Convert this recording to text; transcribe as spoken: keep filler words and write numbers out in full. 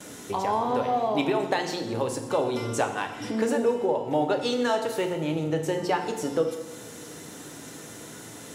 比较、哦、对，你不用担心以后是构音障碍。嗯、可是如果某个音呢，就随着年龄的增加，一直都